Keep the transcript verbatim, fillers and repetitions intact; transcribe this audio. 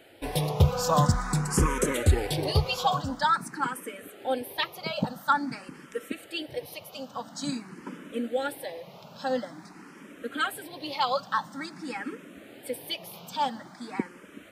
So, we'll be holding dance classes on Saturday and Sunday, the fifteenth and sixteenth of June in Warsaw, Poland. The classes will be held at three p m to six ten p m